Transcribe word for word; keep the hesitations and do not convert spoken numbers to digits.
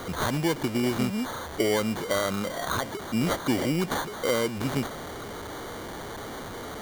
in Hamburg gewesen mhm. und ähm, hat nicht geruht, äh, diesen